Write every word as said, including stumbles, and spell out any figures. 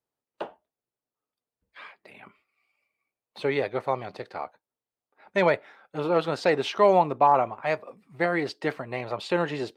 Damn. So yeah, go follow me on TikTok. Anyway, as I was going to say, the scroll along the bottom, I have various different names. I'm Stoner Jesus